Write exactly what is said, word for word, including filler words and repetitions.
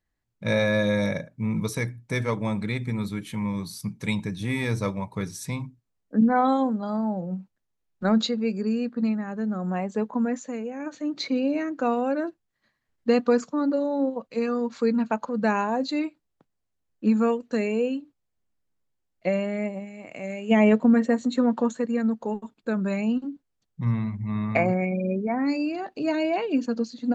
É, você teve alguma gripe nos últimos trinta dias, alguma coisa assim? Não, não, não tive gripe nem nada, não, mas eu comecei a sentir agora, depois quando eu fui na faculdade e voltei, é, é, e aí eu comecei a sentir uma coceirinha no corpo também, Uhum. é, e aí, e aí é isso, eu tô sentindo